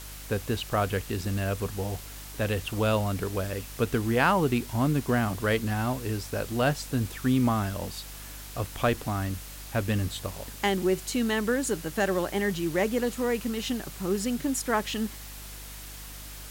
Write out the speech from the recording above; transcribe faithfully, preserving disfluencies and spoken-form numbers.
that this project is inevitable, that it's well underway. But the reality on the ground right now is that less than three miles of pipeline have been installed. And with two members of the Federal Energy Regulatory Commission opposing construction,